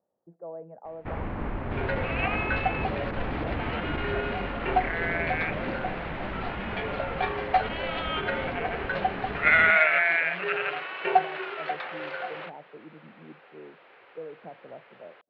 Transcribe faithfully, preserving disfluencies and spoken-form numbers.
going and all of that. That you didn't need to really check the rest of it.